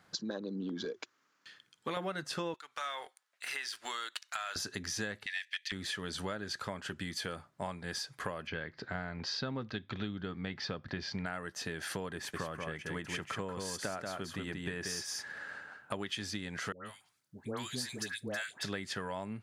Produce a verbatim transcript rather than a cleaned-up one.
men in music. Well, I want to talk about his work as executive producer as well as contributor on this project, and some of the glue that makes up this narrative for this project, this project which, which of course starts, starts with, with The Abyss, Abyss uh, which is the intro. Goes into the depth later on